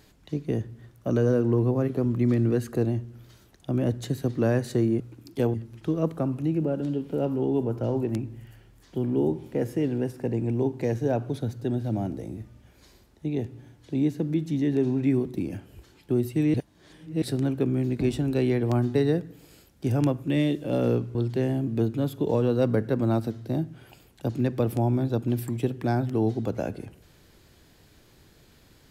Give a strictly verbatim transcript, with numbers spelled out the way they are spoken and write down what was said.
ठीक है, अलग अलग लोग हमारी कंपनी में इन्वेस्ट करें, हमें अच्छे सप्लायर्स चाहिए क्या। तो अब कंपनी के बारे में जब तक आप लोगों को बताओगे नहीं तो लोग कैसे इन्वेस्ट करेंगे, लोग कैसे आपको सस्ते में सामान देंगे। ठीक है, तो ये सब भी चीज़ें ज़रूरी होती हैं। तो इसीलिए एक्सटर्नल कम्युनिकेशन का ये एडवांटेज है कि हम अपने बोलते हैं बिज़नेस को और ज़्यादा बेटर बना सकते हैं अपने परफॉर्मेंस, अपने फ्यूचर प्लान्स लोगों को बता के।